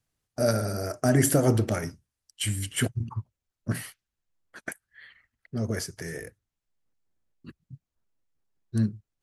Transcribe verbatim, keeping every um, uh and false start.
euh, à l'extérieur de Paris. Tu, tu... Donc ouais, c'était... Hmm.